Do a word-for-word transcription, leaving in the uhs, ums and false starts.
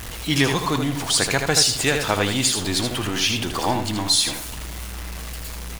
Il est reconnu pour sa capacité à travailler sur des ontologies de grande dimension.